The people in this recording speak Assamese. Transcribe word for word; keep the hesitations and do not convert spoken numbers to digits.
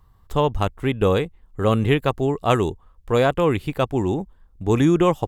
জ্যেষ্ঠ ভাতৃদ্বয় ৰণধীৰ কাপুৰ আৰু প্ৰয়াত ঋষি কাপুৰো বলীউডৰ